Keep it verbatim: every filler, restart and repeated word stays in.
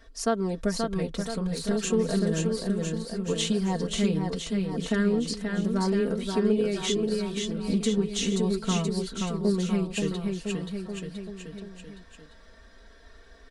suddenly precipitated from the social eminence which he had attained, he found the valley of humiliation into which he was cast, only hatred.